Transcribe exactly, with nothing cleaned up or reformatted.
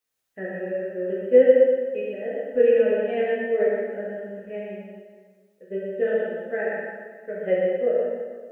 That's really good, he said, putting out his hand towards his unknown companion. The stone cracked from head to foot.